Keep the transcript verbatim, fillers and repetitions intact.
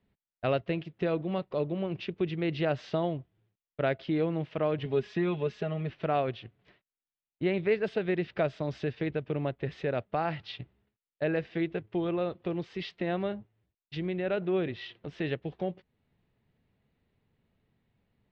ela tem que ter alguma, algum tipo de mediação para que eu não fraude você ou você não me fraude. E em vez dessa verificação ser feita por uma terceira parte, ela é feita por, por um sistema de mineradores, ou seja, por computadores.